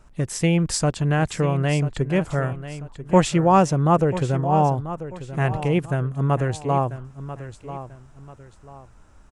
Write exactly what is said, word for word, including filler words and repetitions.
It seemed such a natural name to give her, for she was a mother to them all, and gave them a mother's love.